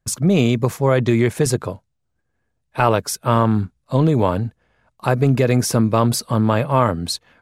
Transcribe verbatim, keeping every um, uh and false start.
Ask me before I do your physical. Alex, um, only one. I've been getting some bumps on my arms.